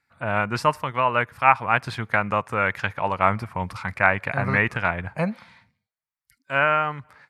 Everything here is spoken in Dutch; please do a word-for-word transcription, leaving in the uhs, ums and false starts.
Uh, dus dat vond ik wel een leuke vraag om uit te zoeken. En dat uh, kreeg ik alle ruimte voor om te gaan kijken en, en mee te rijden. En? Um,